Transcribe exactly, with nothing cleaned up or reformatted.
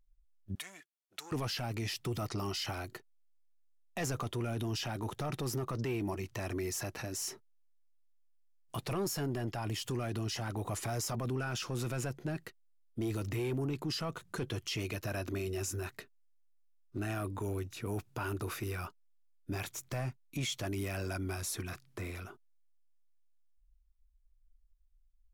Dű, durvaság és tudatlanság. Ezek a tulajdonságok tartoznak a démoni természethez. A transzcendentális tulajdonságok a felszabaduláshoz vezetnek, míg a démonikusak kötöttséget eredményeznek. Ne aggódj, ó Pándu fia, mert te isteni jellemmel születtél.